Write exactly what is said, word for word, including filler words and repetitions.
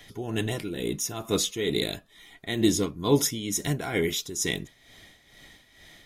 Born in Adelaide, South Australia, and is of Maltese and Irish descent.